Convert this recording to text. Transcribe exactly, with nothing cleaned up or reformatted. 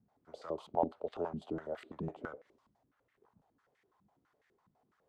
themselves multiple times during our few day trip.